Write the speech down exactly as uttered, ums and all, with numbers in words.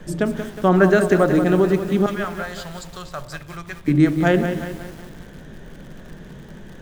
System. তো আমরা just এবার দেখে নেব যে কিভাবে আমরা এই সমস্ত সাবজেক্টগুলোকে পিডিএফ ফাইল